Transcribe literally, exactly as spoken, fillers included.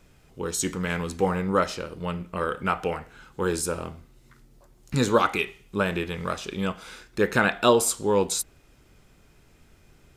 where Superman was born in Russia, one or not born, where his uh, his rocket landed in Russia. You know, they're kind of Elseworlds.